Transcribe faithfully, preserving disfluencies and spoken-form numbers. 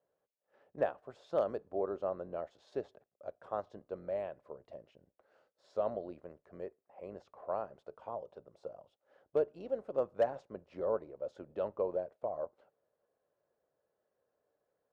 Now, for some, it borders on the narcissistic, a constant demand for attention. Some will even commit heinous crimes to call it to themselves. But even for the vast majority of us who don't go that far,